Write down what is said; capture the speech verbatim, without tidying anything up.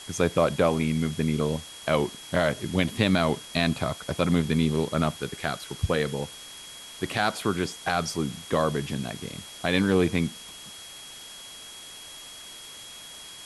because I thought Dahlin moved the needle out. Uh, it went him out and Tuck. I thought it moved the needle enough that the Caps were playable. The Caps were just absolute garbage in that game. I didn't really think